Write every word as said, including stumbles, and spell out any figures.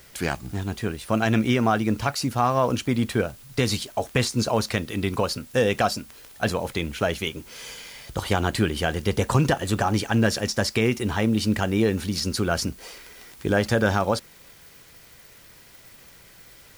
werden. Ja, natürlich. Von einem ehemaligen Taxifahrer und Spediteur, der sich auch bestens auskennt in den Gossen, äh, Gassen, also auf den Schleichwegen. Doch ja, natürlich, ja, der, der konnte also gar nicht anders, als das Geld in heimlichen Kanälen fließen zu lassen. Vielleicht hätte Herr Ross...